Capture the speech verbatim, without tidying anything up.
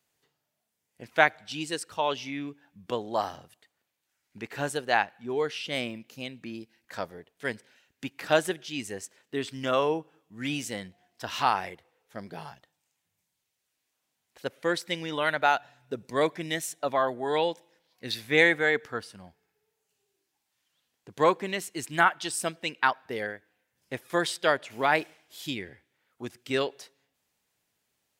In fact, Jesus calls you beloved. Because of that, your shame can be covered. Friends, because of Jesus, there's no reason to hide from God. The first thing we learn about the brokenness of our world is very, very personal. The brokenness is not just something out there. It first starts right here with guilt